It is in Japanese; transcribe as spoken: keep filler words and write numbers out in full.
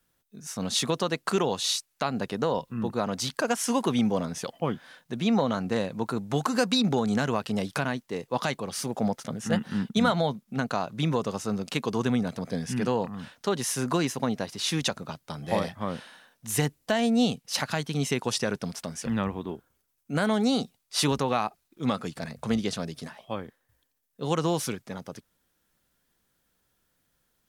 その仕事で苦労したんだけど、うん、僕あの実家がすごく貧乏なんですよ、はい、で貧乏なんで僕僕が貧乏になるわけにはいかないって若い頃すごく思ってたんですね、うんうんうん、今はもうなんか貧乏とかするの結構どうでもいいなって思ってるんですけど、うんうん、当時すごいそこに対して執着があったんで、はいはい、絶対に社会的に成功してやるって思ってたんですよ。なるほど。なのに仕事がうまくいかない、コミュニケーションができない、はい、これどうするってなった時